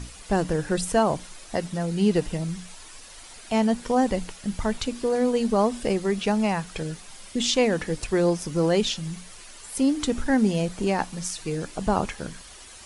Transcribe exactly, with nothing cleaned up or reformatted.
Feather herself had no need of him. An athletic and particularly well-favored young actor who shared her thrills of elation seemed to permeate the atmosphere about her.